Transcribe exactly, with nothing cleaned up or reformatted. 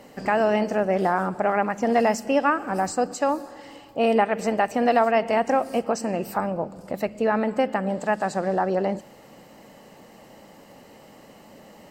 Dentro de la programación de La Espiga, a las ocho, eh, la representación de la obra de teatro Ecos en el fango, que efectivamente también trata sobre la violencia.